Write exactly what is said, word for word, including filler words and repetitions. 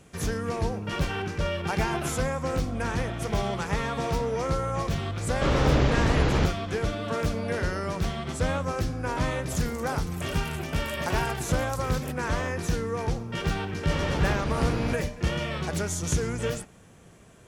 I got seven nights, I'm gonna have a world. Seven nights with a different girl. Seven nights to rock. I got seven nights to roll. Now Monday, I just Susie's